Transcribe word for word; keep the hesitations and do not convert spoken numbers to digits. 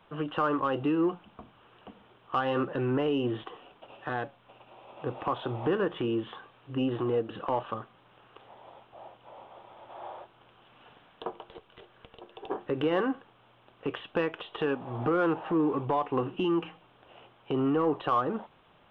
Every time I do, I am amazed at the possibilities these nibs offer. Again, expect to burn through a bottle of ink in no time.